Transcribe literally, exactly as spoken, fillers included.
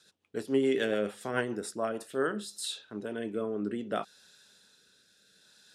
Let me uh, find the slide first, and then I go and read that.